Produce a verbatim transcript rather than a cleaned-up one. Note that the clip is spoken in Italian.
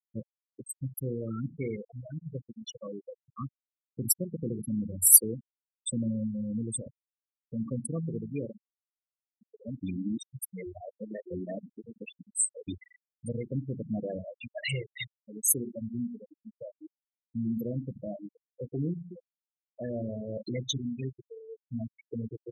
è è stato anche anche perché diceva no? Che rispetto a quello che fanno adesso sono, non lo so, sono confronto per dire quindi della della della vorrei tanto tornare a giocare ad essere convinto da tutti i giorni un grande bello o comunque leggere inglese come come